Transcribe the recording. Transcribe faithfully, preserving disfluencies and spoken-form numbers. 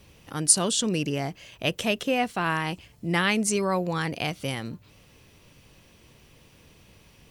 on social media at K K F I nine oh one F M.